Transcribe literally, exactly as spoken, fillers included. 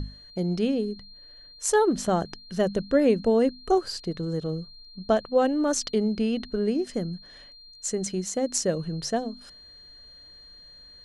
Indeed, some thought that the brave boy boasted a little, but one must indeed believe him, since he said so himself.